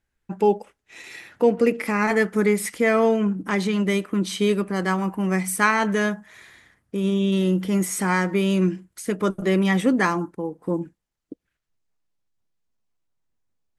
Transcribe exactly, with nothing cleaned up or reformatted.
um pouco complicada, por isso que eu agendei contigo para dar uma conversada e quem sabe você poder me ajudar um pouco.